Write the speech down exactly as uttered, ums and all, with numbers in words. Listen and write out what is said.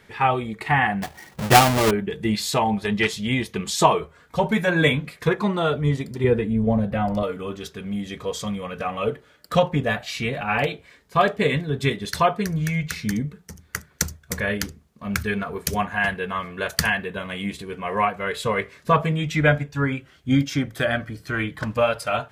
how you can download these songs and just use them. So copy the link, click on the music video that you want to download, or just the music or song you want to download, copy that shit, alright? Type in, legit, just type in YouTube. Okay, I'm doing that with one hand and I'm left-handed and I used it with my right, very sorry. Type in YouTube M P three, YouTube to M P three converter,